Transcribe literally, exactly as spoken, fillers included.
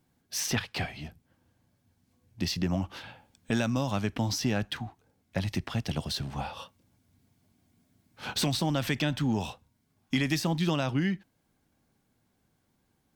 Cercueil. Décidément, la mort avait pensé à tout. Elle était prête à le recevoir. Son sang n'a fait qu'un tour. Il est descendu dans la rue